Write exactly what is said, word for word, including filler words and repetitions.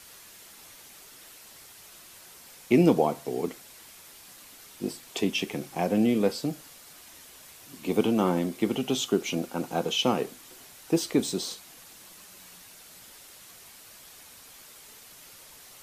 In the whiteboard, the teacher can add a new lesson, give it a name, give it a description, and add a shape. This gives us